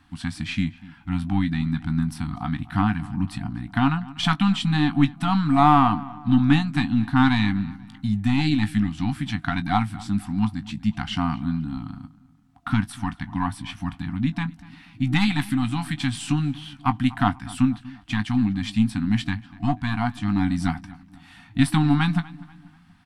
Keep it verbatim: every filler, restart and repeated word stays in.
fusese și războii de independență american, Revoluția Americană, și atunci ne uităm la momente în care ideile filozofice, care de altfel sunt frumos de citit așa în uh, cărți foarte groase și foarte erudite, ideile filozofice sunt aplicate, sunt ceea ce omul de știință numește operaționalizate. Este un moment